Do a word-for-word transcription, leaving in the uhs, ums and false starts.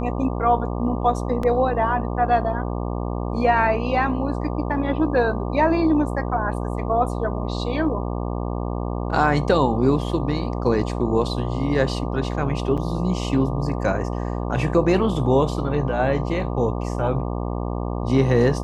tem prova, não posso perder o horário, tarará. E aí é a música que tá me ajudando. E além de música clássica, você gosta de algum estilo? Ah, então, eu sou bem eclético, eu gosto de assistir praticamente todos os estilos musicais. Acho que eu menos gosto, na verdade, é rock, sabe? De resto.